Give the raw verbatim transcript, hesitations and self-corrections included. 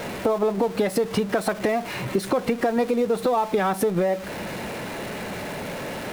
Problem को कैसे ठीक कर सकते हैं। इसको ठीक करने के लिए दोस्तों आप यहाँ से बैक